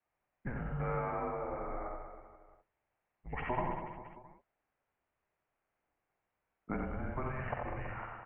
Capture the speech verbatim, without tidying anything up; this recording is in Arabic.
المشترك.